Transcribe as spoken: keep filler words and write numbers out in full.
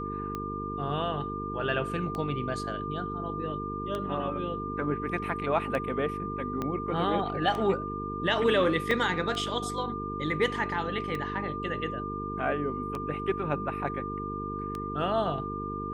اه، ولا لو فيلم كوميدي مثلا، يا نهار ابيض، يا نهار اه، ابيض. انت مش بتضحك لوحدك يا باشا، انت الجمهور كله اه بيضحك. لا و... لا، ولو الإفيه ما عجبكش اصلا، اللي بيضحك حواليك هيضحكك كده كده. ايوه بالظبط، ضحكته هتضحكك. اه.